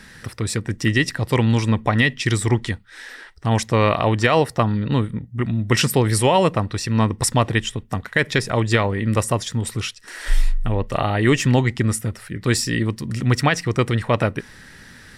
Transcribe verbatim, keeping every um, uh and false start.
То есть это те дети, которым нужно понять через руки. Потому что аудиалов там, ну, большинство визуалы там, то есть им надо посмотреть что-то там, какая-то часть аудиала, им достаточно услышать. Вот, а и очень много кинестетов. И, то есть и вот математики вот этого не хватает.